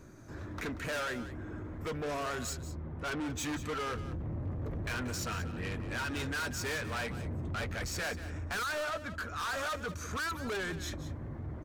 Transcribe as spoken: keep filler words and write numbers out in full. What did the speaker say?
comparing the Mars, I mean Jupiter, and the sun. It, I mean, that's it, like like I said. And I have the, I have the privilege